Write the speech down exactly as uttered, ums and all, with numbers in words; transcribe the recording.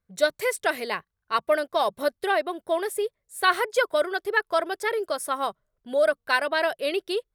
ଯଥେଷ୍ଟ ହେଲା! ଆପଣଙ୍କ ଅଭଦ୍ର ଏବଂ କୌଣସି ସାହାଯ୍ୟ କରୁନଥିବା କର୍ମଚାରୀଙ୍କ ସହ ମୋର କାରବାର ଏଣିକି